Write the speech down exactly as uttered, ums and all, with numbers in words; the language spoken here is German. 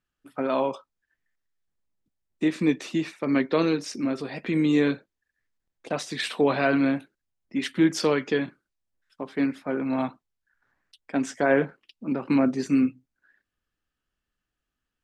Fall auch definitiv bei McDonald's immer so Happy Meal, Plastikstrohhalme, die Spielzeuge. Auf jeden Fall immer ganz geil. Und auch immer diesen